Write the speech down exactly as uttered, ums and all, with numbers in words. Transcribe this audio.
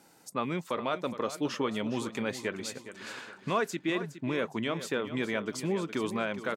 основным форматом прослушивания музыки на сервисе. Ну а теперь мы окунемся в мир Яндекс.Музыки, узнаем, как